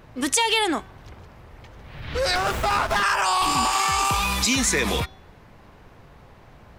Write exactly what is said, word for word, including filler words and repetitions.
ぶち上げるの。嘘だろ。人生も